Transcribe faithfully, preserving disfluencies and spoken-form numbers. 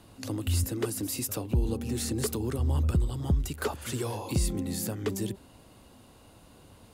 Atlamak istemezdim, siz tavla olabilirsiniz doğru ama ben olamam DiCaprio. İsminizden midir?